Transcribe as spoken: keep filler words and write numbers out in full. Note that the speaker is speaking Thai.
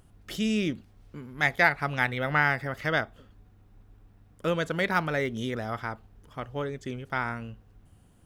พี่แม็กอยากทำงานนี้มากๆแค่แค่แบบเออมันจะไม่ทำอะไรอย่างนี้อีกแล้วครับขอโทษจริงๆพี่ฟาง